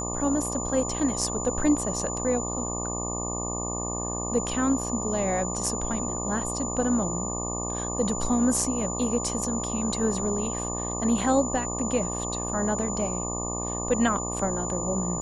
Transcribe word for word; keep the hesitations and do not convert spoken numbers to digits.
promised to play tennis with the princess at three o'clock. The Count's glare of disappointment lasted but a moment. The diplomacy of egotism came to his relief, and he held back the gift for another day, but not for another woman.